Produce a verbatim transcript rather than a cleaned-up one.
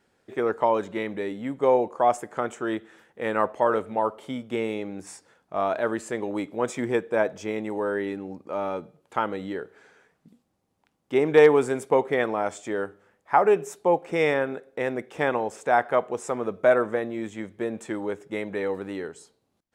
Particular College Game Day, you go across the country and are part of marquee games uh, every single week. Once you hit that January uh, time of year, Game Day was in Spokane last year. How did Spokane and the Kennel stack up with some of the better venues you've been to with Game Day over the years?